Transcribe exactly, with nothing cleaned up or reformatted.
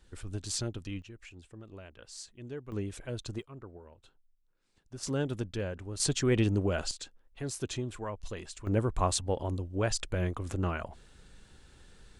for the descent of the Egyptians from Atlantis in their belief as to the underworld. This land of the dead was situated in the west, hence the tombs were all placed, whenever possible, on the west bank of the Nile.